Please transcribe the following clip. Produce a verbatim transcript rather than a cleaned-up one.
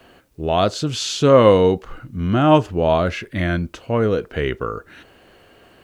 lots of soap, mouthwash, and toilet paper.